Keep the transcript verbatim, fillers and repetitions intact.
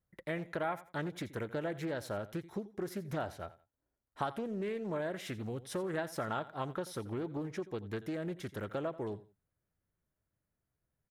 And craft आनी चित्रकला जी आसा ती खूब प्रसिद्ध आसा. हातूंत मेन म्हळ्यार शिगमोत्सव ह्या सणाक आमकां सगळ्यो गोंयच्यो पद्दती आनी चित्रकला पळोवपाक